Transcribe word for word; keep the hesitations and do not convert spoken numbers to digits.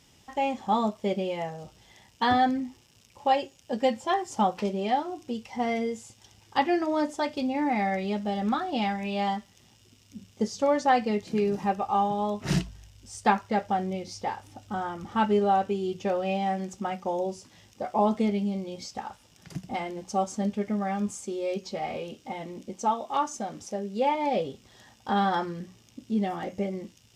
A haul video. Um, quite a good size haul video because I don't know what it's like in your area, but in my area, the stores I go to have all stocked up on new stuff. Um, Hobby Lobby, Joann's, Michael's, they're all getting in new stuff. And it's all centered around C H A, and it's all awesome. So yay! Um, you know, I've been